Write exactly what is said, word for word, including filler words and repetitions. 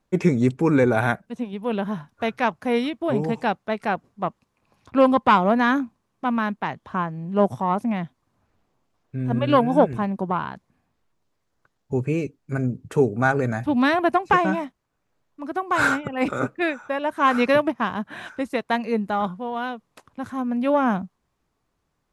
ไม่ถึงญี่ปุ่นเลยเหรอฮะไปถึงญี่ปุ่นแล้วค่ะไปกลับเคยญี่ปุ่นโอ้เคยกลับไปกลับแบบรวมกระเป๋าแล้วนะประมาณแปดพันโลคอสไงอืถ้าไม่รวมก็หกพันมกว่าบาทโหพี่มันถูกมากเลยนะถูกไหมยมันต้องไปใช่ปะไงมันก็ต้องไปไงอะไรคือแต่ราคานี้ก็ต้องไปหาไปเสียตังค์อื่นต่อเพราะว่าราคามันยั่ว